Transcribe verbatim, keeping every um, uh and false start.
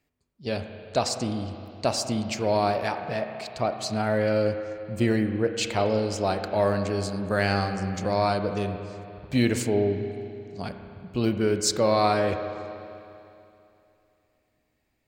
yeah, dusty, dusty, dry outback type scenario. Very rich colours like oranges and browns and dry, but then beautiful like bluebird sky.